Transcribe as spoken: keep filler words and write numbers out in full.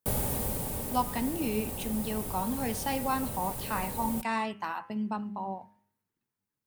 落緊雨仲要趕去西灣河泰康街打乒乓波